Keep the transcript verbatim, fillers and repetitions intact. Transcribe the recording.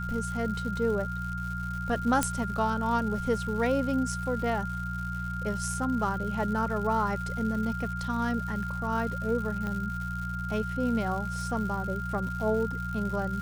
his head to do it, but must have gone on with his ravings for death if somebody had not arrived in the nick of time and cried over him, a female somebody from old England.